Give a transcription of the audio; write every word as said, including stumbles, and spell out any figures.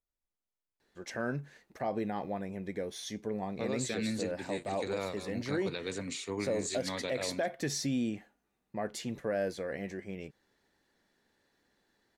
return, probably not wanting him to go super long innings just to help out with his injury. So ex- expect to see Martin Perez or Andrew Heaney